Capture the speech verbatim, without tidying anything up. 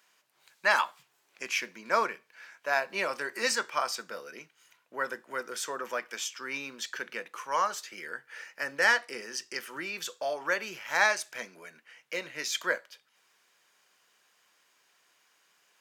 Now, it should be noted that, you know, there is a possibility where the where the sort of like the streams could get crossed here, and that is if Reeves already has Penguin in his script.